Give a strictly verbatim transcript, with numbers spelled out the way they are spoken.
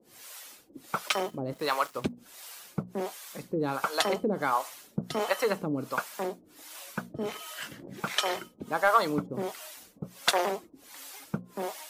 Vale, este ya ha muerto. Este ya la, la, este la ha cagado. Este ya está muerto. La ha cagado y mucho.